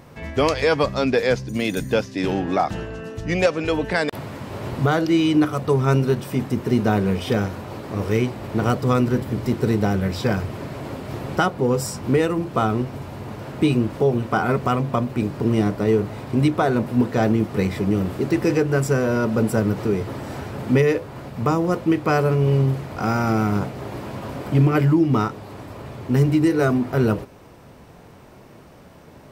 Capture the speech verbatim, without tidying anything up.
Don't ever underestimate a dusty old lock. You never know what kind of... Bali, naka two hundred fifty-three dollars siya. Okay? Naka two hundred fifty-three dollars siya. Tapos, meron pang ping-pong. Parang pang ping-pong yata yun. Hindi pa alam kung magkano yung presyo nyon. Ito yung kaganda sa bansa na to eh. May, bawat may parang uh, yung mga luma na hindi nila alam